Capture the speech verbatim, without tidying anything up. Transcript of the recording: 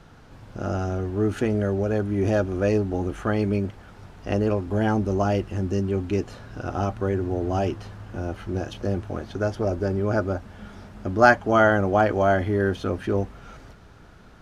uh, roofing or whatever you have available, the framing, and it'll ground the light, and then you'll get uh, operatable light uh, from that standpoint. So that's what I've done. You'll have a, a black wire and a white wire here, so if you'll